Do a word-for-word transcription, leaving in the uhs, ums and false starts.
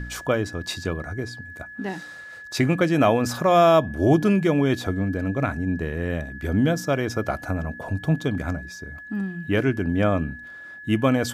추가해서 지적을 하겠습니다. 네. 지금까지 나온 설화 모든 경우에 적용되는 건 아닌데 몇몇 사례에서 나타나는 공통점이 하나 있어요. 음. 예를 들면 이번에